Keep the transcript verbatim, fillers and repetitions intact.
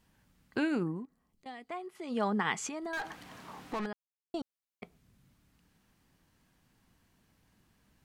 oo 的单字有哪些呢？我们来